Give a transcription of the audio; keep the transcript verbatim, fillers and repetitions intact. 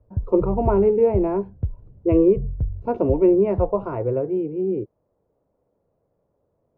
คนเขาก็มาเรื่อยๆนะอย่างนี้ถ้าสมมติเป็นอย่างเงี้ยเขาก็หายไปแล้วดิพี่